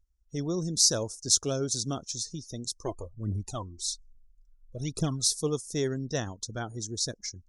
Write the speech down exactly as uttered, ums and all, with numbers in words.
He will himself disclose as much as he thinks proper when he comes, but he comes full of fear and doubt about his reception.